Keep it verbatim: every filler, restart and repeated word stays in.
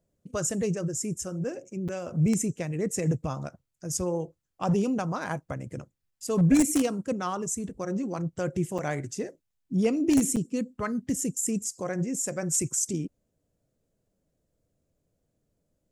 percentage of the seats வந்து இந்த B C candidates எடுப்பாங்க. ஸோ அதையும் நம்ம ஆட் பண்ணிக்கணும். ஸோ பிசிஎம்க்கு நாலு சீட் குறைஞ்சி ஒன் தேர்ட்டி ஃபோர் ஆயிடுச்சு. எம்பிசிக்கு டுவெண்ட்டி சிக்ஸ் சீட்ஸ் குறைஞ்சி செவன் சிக்ஸ்டி.